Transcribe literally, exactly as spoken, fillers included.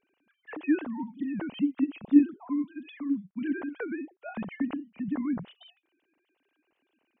Actuellement, il est logique d'étudier la prononciation de l'alphabet par l'étude des vidéos.